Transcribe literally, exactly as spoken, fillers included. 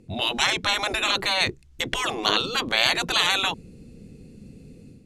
Mobile പേയ്മെന്റുകളൊക്കെ ഇപ്പോൾ നല്ല വേഗത്തിലായല്ലോ.